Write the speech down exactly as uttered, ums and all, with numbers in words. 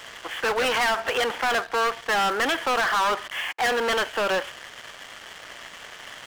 that we have in front of both the Minnesota House and the Minnesota